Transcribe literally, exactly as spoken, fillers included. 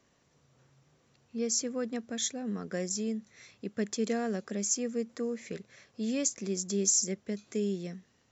я сегодня пошла в магазин и потеряла красивый туфель есть ли здесь запятые